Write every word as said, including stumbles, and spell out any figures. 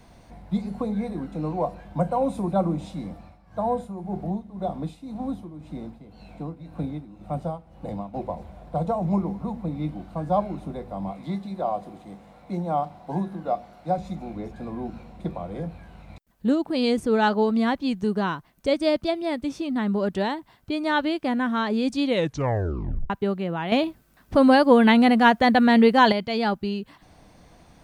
ဒီအခွင့်အရေးတွေကိုကျွန်တော်တို့ကမတောင်းဆိုတတ်လို့ရှိရင်တောင်းဆိုဖို့ဘုသူဒ္ဓမရှိဘူးဆိုလို့ရှိရင်ဖြင့်ကျွန်တော်ဒီအခွင့်အရေးတွေကိုခံစားနိုင်မှာမဟုတ်ပါဘူးဒါကြောင့်မို့လို့လူအခွင့်အရေးကိုခံစားဖို့ဆိုတဲ့ကံမှာအရေးကြီးတာဆိုလို့ရှိရင်ပညာဘုသူဒ္ဓရရှိဖို့ပဲကျွန်တော်တို့ဖြစ်ပါတယ်လူအခွင့်အရေးဆိုတာကိုအများပြည်သူကကြဲကြဲပြန့်ပြန့်သိရှိနိုင်ဖို့အတွက်ပညာပေးကဏ္ဍဟာအရေးကြီးတဲ့အကြောင်းပြောခဲ့ပါတယ်ဖွင့်ပွဲကိုနိုင်ငံတကာတန်တမန်တွေကလည်းတက်ရောက်ပြီး